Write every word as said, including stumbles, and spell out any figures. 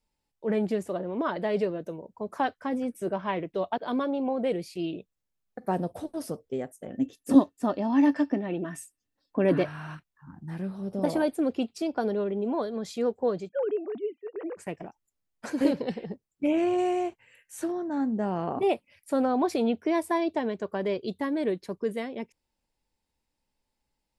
オレンジジュースとかでもまあ大丈夫だと思う。このか果実が入るとあと甘みも出るし、やっぱあの酵素ってやつだよね、きっと。そうそう、柔らかくなります、これで。ああ、なるほど。私はいつもキッチンカーの料理にももう塩麹とリンゴジュース臭いから。えー、そうなんだ。で、そのもし肉野菜炒めとかで炒める直前、焼き